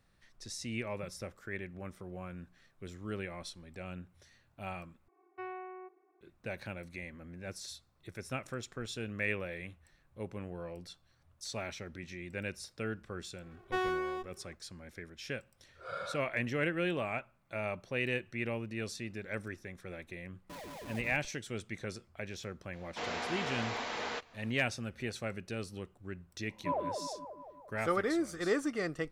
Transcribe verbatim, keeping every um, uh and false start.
to see all that stuff created one for one was really awesomely done. Um, that kind of game. I mean, that's, if it's not first person melee open world slash R P G, then it's third person open world. That's like some of my favorite shit. So I enjoyed it really a lot. Uh, played it, beat all the D L C, did everything for that game. And the asterisk was because I just started playing Watch Dogs Legion. And yes, on the P S five, it does look ridiculous. So it is. Wise. It is again take